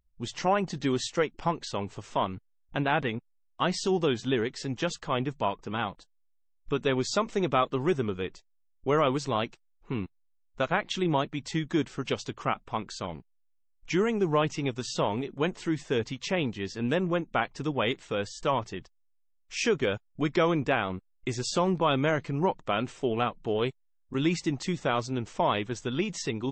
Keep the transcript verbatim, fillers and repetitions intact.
was trying to do a straight punk song for fun, and adding, "I saw those lyrics and just kind of barked them out. But there was something about the rhythm of it, where I was like, hmm, that actually might be too good for just a crap punk song." During the writing of the song it went through thirty changes and then went back to the way it first started. Sugar, We're Going Down, is a song by American rock band Fall Out Boy, released in two thousand five as the lead single